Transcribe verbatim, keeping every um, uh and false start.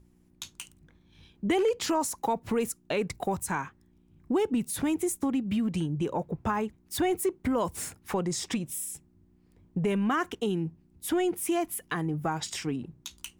Daily Trust corporate headquarters wey be twenty-storey building dey occupy twenty plots for the streets. Dem mark im twentieth anniversary.